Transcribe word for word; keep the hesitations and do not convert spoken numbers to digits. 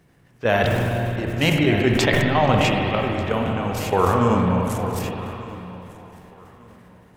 that it may be a good technology, but we don't know for whom or for